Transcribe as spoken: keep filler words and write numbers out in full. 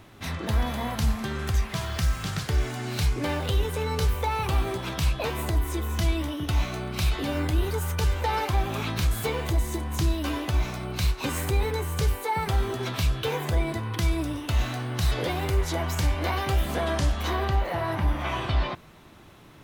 Drops